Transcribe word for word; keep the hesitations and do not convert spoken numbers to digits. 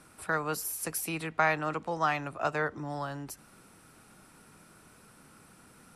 for it was succeeded by a notable line of other molens.